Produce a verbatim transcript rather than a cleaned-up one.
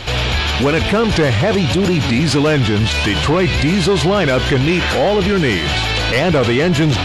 When it comes to heavy-duty diesel engines, Detroit Diesel's lineup can meet all of your needs and are the engines